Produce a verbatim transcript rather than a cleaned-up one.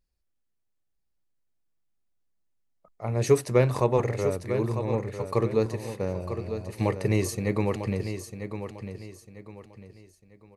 انا شفت باين انا خبر، آه، شفت باين بيقولوا ان هم خبر، آه، بيفكروا بيقولوا ان دلوقتي هم في بيفكروا آه، دلوقتي في في مارتينيز، في نيجو مارتينيز. مارتينيز نيجو مارتينيز نيجو مارتينيز نيجو مارتينيز